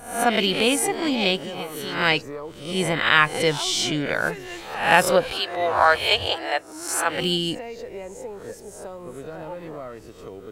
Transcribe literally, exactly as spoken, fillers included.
somebody basically making it seem like he's an active shooter. That's what people are thinking, that somebody...